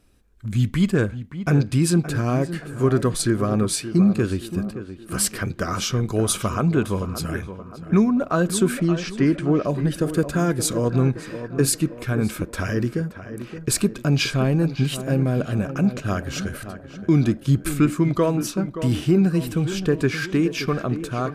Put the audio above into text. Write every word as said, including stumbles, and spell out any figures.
Wie bieder! An diesem Tag wurde doch Silvanus hingerichtet. Was kann da schon groß verhandelt worden sein? Nun, allzu viel steht wohl auch nicht auf der Tagesordnung. Es gibt keinen Verteidiger. Es gibt anscheinend nicht einmal eine Anklageschrift. Und der Gipfel vom Ganzen? Die Hinrichtungsstätte steht schon am Tag